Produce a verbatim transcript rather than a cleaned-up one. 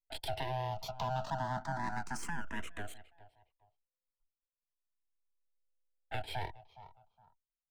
qui, te, qui permettra de répondre à mes questions ou pas, tu penses? Ok.